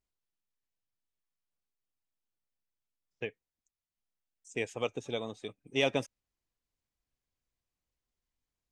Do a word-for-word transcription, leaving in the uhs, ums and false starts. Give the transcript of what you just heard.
Sí, sí, esa parte sí la conocí. Y alcancé.